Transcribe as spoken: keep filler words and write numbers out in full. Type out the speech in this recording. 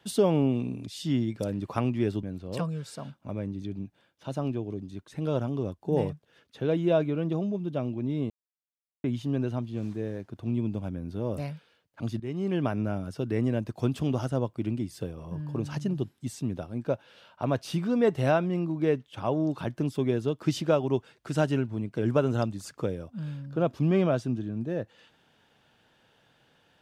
율성 씨가 이제 광주에서 오면서 정율성 아마 이제 좀 사상적으로 이제 생각을 한 것 같고 네. 제가 이야기로는 이제 홍범도 장군이 이십 년대 삼십 년대 그 독립운동하면서 네. 당시 레닌을 만나서 레닌한테 권총도 하사받고 이런 게 있어요. 음. 그런 사진도 있습니다. 그러니까 아마 지금의 대한민국의 좌우 갈등 속에서 그 시각으로 그 사진을 보니까 열받은 사람도 있을 거예요. 음. 그러나 분명히 말씀드리는데